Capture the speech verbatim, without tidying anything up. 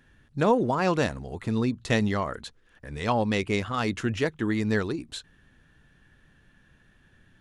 No wild animal can leap ten yards, and they all make a high trajectory in their leaps.